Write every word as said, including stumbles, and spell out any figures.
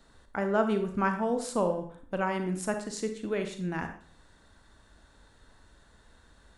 I love you with my whole soul, but I am in such a situation that